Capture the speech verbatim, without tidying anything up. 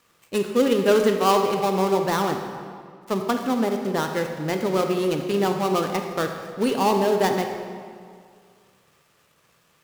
including those involved in hormonal balance. From functional medicine doctors to mental well-being and female hormone experts, we all know that